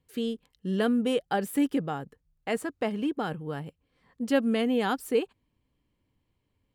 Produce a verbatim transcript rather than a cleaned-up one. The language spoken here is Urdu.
کافی لمبے عرصے کے بعد ایسا پہلی بار ہوا ہے جب میں نے آپ سے